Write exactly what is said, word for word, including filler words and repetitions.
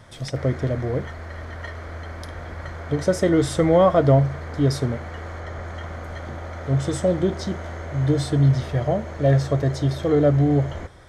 Ça n'a pas été labouré. Donc ça c'est le semoir à dents qui a semé. Donc ce sont deux types de semis différents. La S rotative sur le labour